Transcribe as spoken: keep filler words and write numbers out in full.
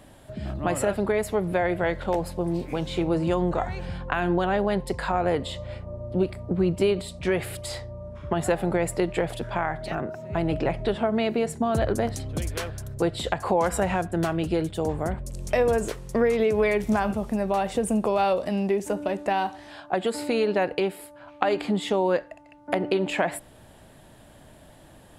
Myself and Grace were very, very close when, when she was younger. And when I went to college, we, we did drift. Myself and Grace did drift apart, and I neglected her maybe a small little bit, which of course I have the mommy guilt over. It was really weird Mum cooking the ball. She doesn't go out and do stuff like that. I just feel that if I can show an interest